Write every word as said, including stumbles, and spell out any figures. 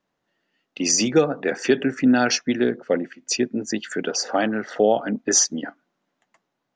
Die Sieger der Viertelfinalspiele qualifizierten sich für das Final Four in Izmir.